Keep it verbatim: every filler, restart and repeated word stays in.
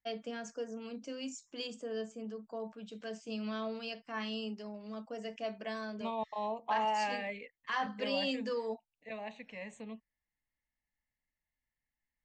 É, tem umas coisas muito explícitas, assim, do corpo, tipo assim, uma unha caindo, uma coisa quebrando, No, partindo, ai, eu acho, abrindo. eu acho que essa eu não